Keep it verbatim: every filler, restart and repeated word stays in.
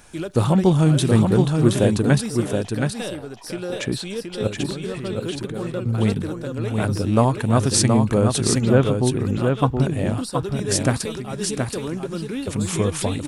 The humble homes of England, with their domestic with their domestic churches, churches, wind, and the lark and other singing birds are observable in the upper air, statically, static, even for a fine